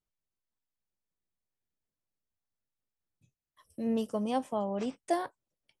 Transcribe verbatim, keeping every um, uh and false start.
Mi comida favorita